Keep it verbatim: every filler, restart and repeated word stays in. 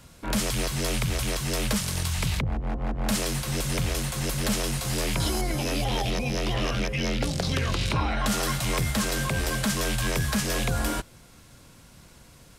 Nuclear fire!